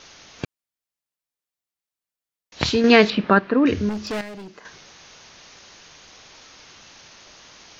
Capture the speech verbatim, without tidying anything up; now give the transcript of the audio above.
Щенячий патруль. Метеорит.